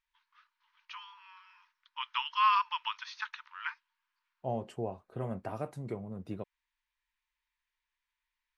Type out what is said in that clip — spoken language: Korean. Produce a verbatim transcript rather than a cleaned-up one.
좀, 어, 너가 한번 먼저 시작해 볼래? 어, 좋아. 그러면 나 같은 경우는 네가